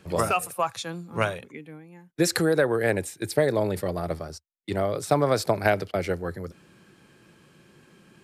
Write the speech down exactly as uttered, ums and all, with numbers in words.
Well, self-reflection on right. what you're doing, yeah. This career that we're in, it's it's very lonely for a lot of us. You know, some of us don't have the pleasure of working with